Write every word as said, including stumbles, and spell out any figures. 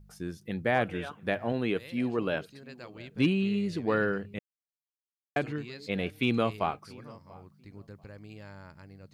in Badgers that only a few were left. These were a Badger and a female fox.